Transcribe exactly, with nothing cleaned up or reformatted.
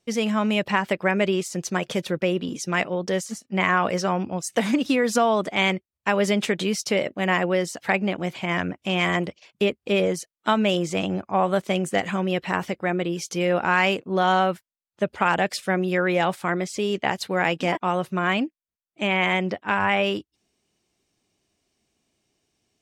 using homeopathic remedies since my kids were babies. My oldest now is almost thirty years old, and I was introduced to it when I was pregnant with him, and it is amazing, all the things that homeopathic remedies do. I love the products from Uriel Pharmacy. That's where I get all of mine. And I